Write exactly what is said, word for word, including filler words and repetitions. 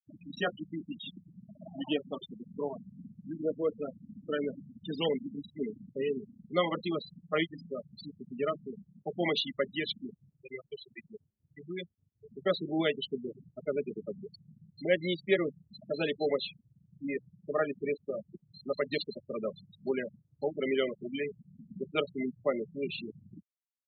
десятки тысяч людей остался без крова. Люди находятся в крайне тяжелом депрессивном состоянии. Нам обратилось правительство Российской Федерации по помощи и поддержке дальневосточных регионов. И вы как раз убываете, чтобы оказать эту поддержку. Мы одни из первых оказали помощь и собрали средства на поддержку пострадавших. Более полутора миллионов рублей государственные муниципальные служащие